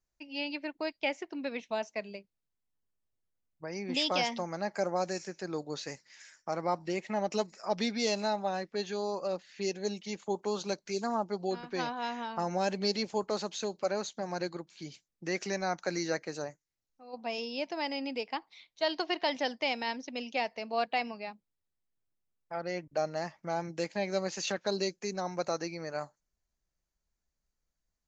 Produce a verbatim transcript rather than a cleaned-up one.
ये ये फिर कोई कैसे तुम पे विश्वास कर ले। भाई ये क्या विश्वास है। तो हम है ना करवा देते थे लोगों से। और अब आप देखना, मतलब अभी भी है ना वहां पे जो फेयरवेल की फोटोज लगती है ना वहां पे बोर्ड हाँ पे, हाँ हाँ हाँ। हमारी मेरी फोटो सबसे ऊपर है उसमें, हमारे ग्रुप की। देख लेना आप कल ही जाके जाए। ओ भाई ये तो मैंने नहीं देखा। चल तो फिर कल चलते हैं, मैम से मिल के आते हैं, बहुत टाइम हो गया। अरे डन है मैम, देखना एकदम ऐसे शक्ल देखते ही नाम बता देगी मेरा।